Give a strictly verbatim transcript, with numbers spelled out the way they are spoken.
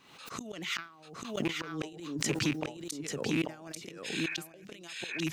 who and how who and we're how relating to people, relating to people, you know, and I think you know, just opening up what we